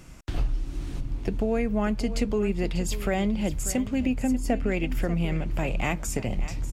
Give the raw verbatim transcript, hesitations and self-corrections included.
The boy wanted to believe that his friend had simply become separated from him by accident.